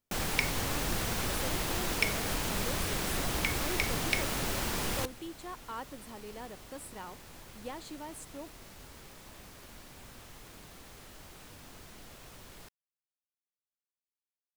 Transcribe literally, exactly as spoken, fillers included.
कवटीच्या आत झालेला रक्तस्राव याशिवाय स्ट्रोक